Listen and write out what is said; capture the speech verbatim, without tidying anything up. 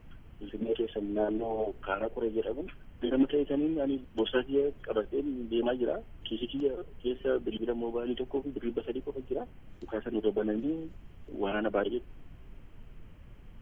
Finfinnee keessa naannoo Gaaraa Qoree jedhamu nama ta'etaniin ani boorsaa kiyya qabatee deemaa jira. Kiisii kiyya keessa bilbila moobaalii tokkoo fi birrii sadii qofa jira. Dhukaasa nu bananii waraana baay'ee